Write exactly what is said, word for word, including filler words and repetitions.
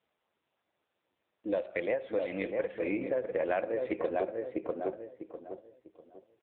Las peleas suelen ir precedidas de alardes y conductas.